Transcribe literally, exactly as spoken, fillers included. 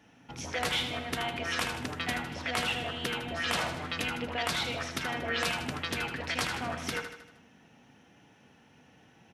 Seduction in the magazine, and pleasure in limousine. In the back shakes tambourine, nicotine concert.